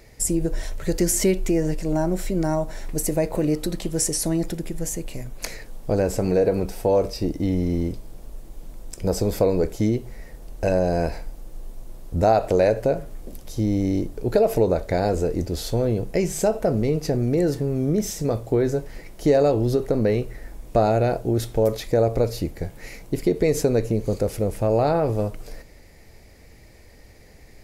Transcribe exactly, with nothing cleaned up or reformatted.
Porque eu tenho certeza que lá no final você vai colher tudo que você sonha, tudo que você quer. Olha, essa mulher é muito forte e nós estamos falando aqui uh, da atleta que o que ela falou da casa e do sonho é exatamente a mesmíssima coisa que ela usa também para o esporte que ela pratica. E fiquei pensando aqui enquanto a Fran falava,